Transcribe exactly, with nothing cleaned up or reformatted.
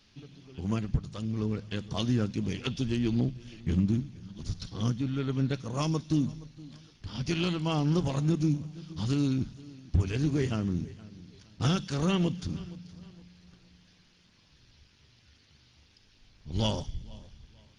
ബഹുമാനപ്പെട്ട തങ്ങളെ ഖാദിയാക്കി ബൈഅത്ത് ചെയ്യുന്നു. എന്ത്? അത് താജുൽ ഉലമയുടെ കറാമത്ത്. താജുൽ ഉലമ അന്ന് പറഞ്ഞത് അത് പുലരുകയാണ്. ആ കറാമത്ത് അല്ലാഹ്